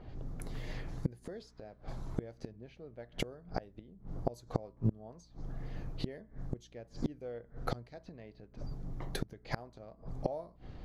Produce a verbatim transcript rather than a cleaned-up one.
In the first step, we have the initial vector I V, also called nuance, here, which gets either concatenated to the counter or